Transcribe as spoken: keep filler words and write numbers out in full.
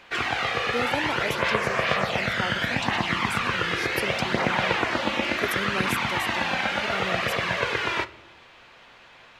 Der Sender äußerte sich auf Anfrage von Teilen bisher nicht zum Thema. Kurzer Hinweis, dass der Übernahme des